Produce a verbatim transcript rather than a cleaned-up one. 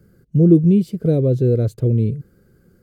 मुलुगनि सिख्रा बाजो राजथावनि।